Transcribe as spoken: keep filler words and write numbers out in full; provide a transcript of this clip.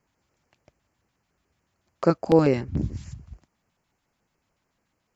какое